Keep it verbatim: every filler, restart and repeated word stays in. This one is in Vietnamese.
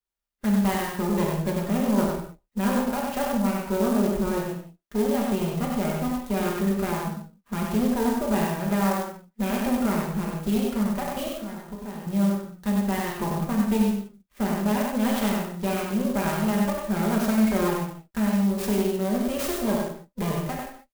Anh ta phủ định từng cái một, nói một cách rất ngoan cố hơi thôi, cứ là tìm cách giải thích cho Trương Cẩm, hỏi chứng cứ của bạn ở đâu, nói trong còn thậm chí còn cách yết hoạt của phạm nhân, anh ta cũng không tin. Phạm Bác nói rằng do miếng vải làm tắt thở là xong rồi, ai ngu si mới phí sức lực để tách